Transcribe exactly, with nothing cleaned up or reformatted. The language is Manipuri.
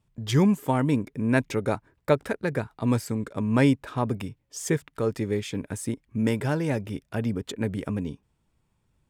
ꯓꯨꯝ ꯐꯥꯔꯃꯤꯡ ꯅꯠꯇ꯭ꯔꯒ ꯀꯛꯊꯠꯂꯒ ꯑꯃꯁꯨꯡ ꯃꯩ ꯊꯥꯕꯒꯤ ꯁꯤꯐꯠ ꯀꯜꯇꯤꯚꯦꯁꯟ ꯑꯁꯤ ꯃꯦꯘꯥꯂꯌꯥꯒꯤ ꯑꯔꯤꯕ ꯆꯠꯅꯕꯤ ꯑꯃꯅꯤ꯫